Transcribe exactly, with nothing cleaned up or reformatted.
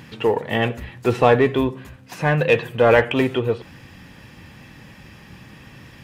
store and decided to send it directly to his